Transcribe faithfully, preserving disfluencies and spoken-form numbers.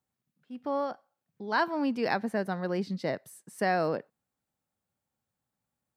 People love when we do episodes on relationships. So